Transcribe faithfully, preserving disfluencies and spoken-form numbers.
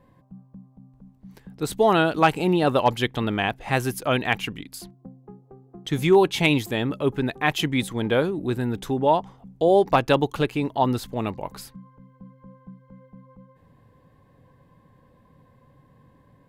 The spawner, like any other object on the map, has its own attributes. To view or change them, open the Attributes window within the toolbar, or by double-clicking on the spawner box.